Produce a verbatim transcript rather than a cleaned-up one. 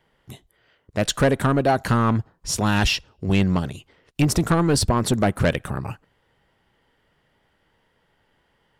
That's creditkarma.com slash win money. Instant Karma is sponsored by Credit Karma.